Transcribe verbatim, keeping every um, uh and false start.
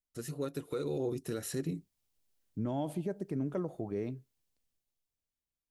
No sé si jugaste el juego o viste la serie. No, fíjate que nunca lo jugué.